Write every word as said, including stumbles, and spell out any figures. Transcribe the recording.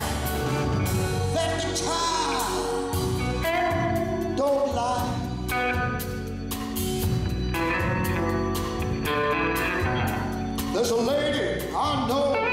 that the child don't lie. There's a lady I know.